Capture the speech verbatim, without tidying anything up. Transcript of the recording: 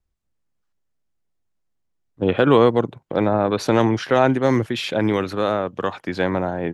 هي حلوة أوي برضو. أنا بس أنا المشكلة عندي بقى مفيش أنيوالز بقى براحتي زي ما أنا عايز.